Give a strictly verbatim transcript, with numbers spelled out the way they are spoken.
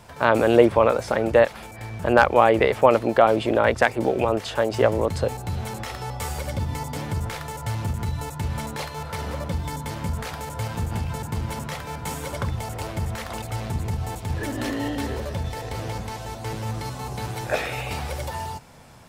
um, and leave one at the same depth, and that way that if one of them goes, you know exactly what one to change the other rod to.